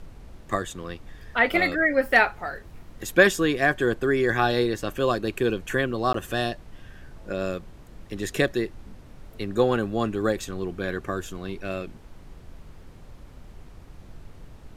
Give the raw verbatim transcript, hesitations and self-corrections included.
personally. I can uh, agree with that part. Especially after a three-year hiatus, I feel like they could have trimmed a lot of fat uh, and just kept it in going in one direction a little better, personally. Uh,